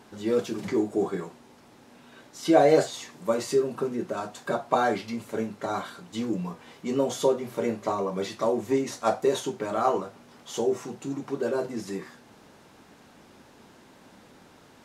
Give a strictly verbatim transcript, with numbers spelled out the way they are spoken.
diante do que ocorreu. Se Aécio vai ser um candidato capaz de enfrentar Dilma, e não só de enfrentá-la, mas de talvez até superá-la, só o futuro poderá dizer.